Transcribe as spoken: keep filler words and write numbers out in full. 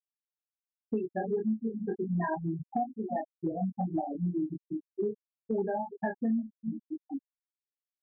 Später werden sie unter dem Namen Konfiguration von Leiden lediglich oder Alternativ bekannt.